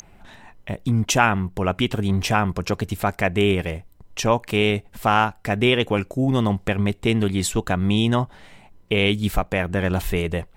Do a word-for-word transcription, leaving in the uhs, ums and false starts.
eh, inciampo, la pietra d'inciampo, ciò che ti fa cadere, ciò che fa cadere qualcuno non permettendogli il suo cammino e gli fa perdere la fede.